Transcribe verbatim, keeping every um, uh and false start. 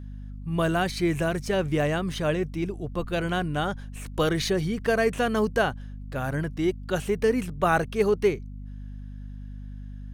मला शेजारच्या व्यायामशाळेतील उपकरणांना स्पर्शही करायचा नव्हता कारण ते कसेतरीच बारके होते.